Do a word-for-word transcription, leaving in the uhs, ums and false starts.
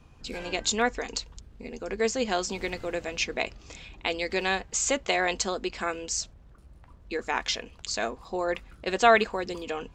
So you're going to get to Northrend. You're going to go to Grizzly Hills, and you're going to go to Venture Bay. And you're going to sit there until it becomes your faction. So Horde. If it's already Horde, then you don't